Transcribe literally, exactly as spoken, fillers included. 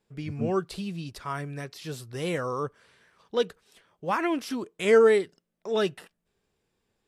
be mm-hmm. more T V time that's just there. Like, why don't you air it, like,